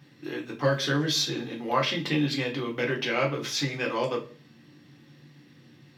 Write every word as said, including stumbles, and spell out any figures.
the, the Park Service in, in Washington is going to do a better job of seeing that all the